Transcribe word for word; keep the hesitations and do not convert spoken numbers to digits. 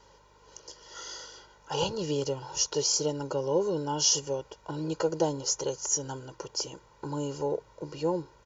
а я не верю что сиреноголовый у нас живет он никогда не встретится нам на пути мы его убьем